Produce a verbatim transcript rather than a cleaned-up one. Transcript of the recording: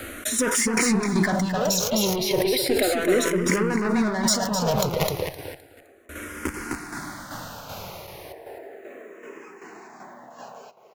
Les accions reivindicatives i iniciatives ciutadanes enfront la no violència climàtica.